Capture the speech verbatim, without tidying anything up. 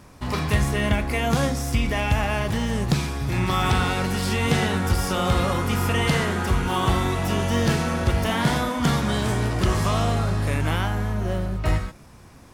Pertencer àquela cidade, um mar de gente, o sol diferente, um monte de